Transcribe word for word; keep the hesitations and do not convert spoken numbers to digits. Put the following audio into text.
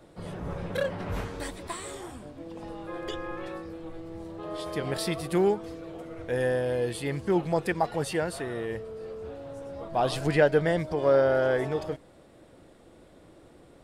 Je te remercie, Titou. Euh, J'ai un peu augmenté ma conscience et bah, je vous dis à demain pour euh, une autre.